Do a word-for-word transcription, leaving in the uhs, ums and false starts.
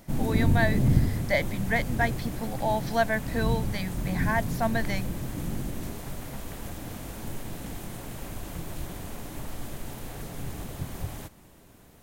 poem out that had been written by people of Liverpool. They, they had some of the